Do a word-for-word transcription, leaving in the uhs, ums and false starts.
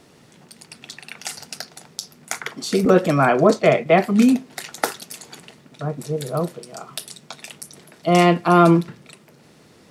She looking like, what's that? That for me? If I can get it open, y'all. And um,